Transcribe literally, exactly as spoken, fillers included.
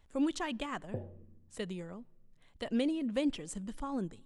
"From which I gather," said the Earl, "that many adventures have befallen thee."